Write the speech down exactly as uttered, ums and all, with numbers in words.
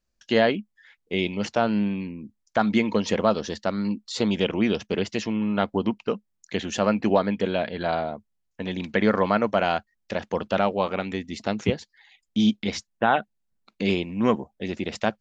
que hay eh, no están tan bien conservados, están semiderruidos, pero este es un acueducto que se usaba antiguamente en la, en la, en el Imperio Romano para transportar agua a grandes distancias y está eh, nuevo, es decir, está